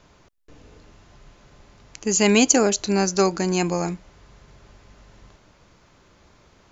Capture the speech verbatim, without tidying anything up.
ты заметила что нас долго не было